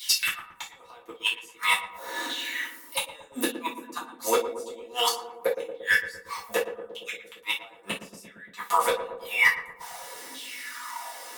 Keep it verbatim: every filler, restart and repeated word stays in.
necessary to prevent you.